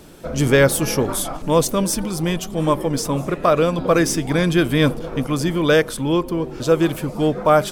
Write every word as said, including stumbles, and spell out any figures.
diversos shows. Nós estamos simplesmente com uma comissão preparando para esse grande evento. Inclusive o Lex Luthor já verificou parte